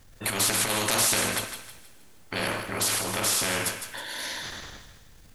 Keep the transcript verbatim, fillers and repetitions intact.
O que você falou tá certo. É, o que você falou tá certo.